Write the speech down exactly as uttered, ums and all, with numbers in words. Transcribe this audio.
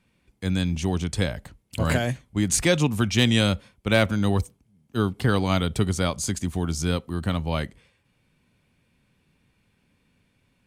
and then Georgia Tech. Right? Okay. We had scheduled Virginia, but after North or Carolina took us out sixty-four to zip, we were kind of like,